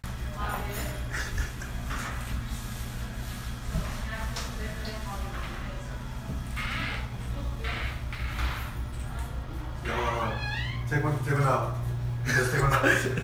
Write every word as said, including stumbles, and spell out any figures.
Take one, take one out. Just take one out.